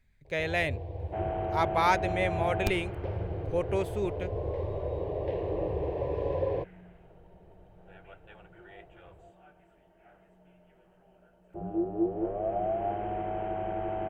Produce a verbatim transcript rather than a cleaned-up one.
कयलनि आ बादमे मॉडलिंग, फोटोशूट